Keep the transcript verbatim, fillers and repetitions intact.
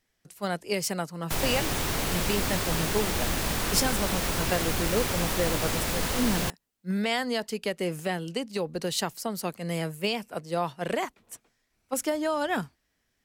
att få henne att erkänna att hon har fel, men biten på med bordet. Det känns som att hon kan ta väldigt illa upp om hon får reda på att jag spelar in henne. Men jag tycker att det är väldigt jobbigt att tjafsa om saker när jag vet att jag har rätt. Vad ska jag göra?